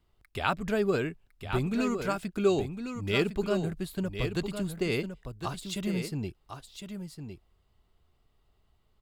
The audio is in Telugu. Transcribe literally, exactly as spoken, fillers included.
క్యాబ్ డ్రైవర్ బెంగళూరు ట్రాఫిక్కులో నేర్పుగా నడిపిస్తున్న పద్ధతి చూస్తే ఆశ్చర్యమేసింది.